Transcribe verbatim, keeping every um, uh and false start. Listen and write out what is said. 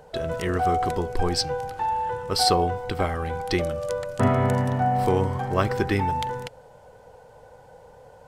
an irrevocable poison, a soul-devouring demon. For, like the demon,